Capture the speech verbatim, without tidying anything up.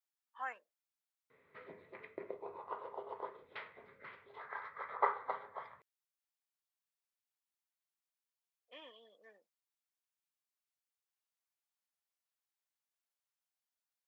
はい。うんうんうん。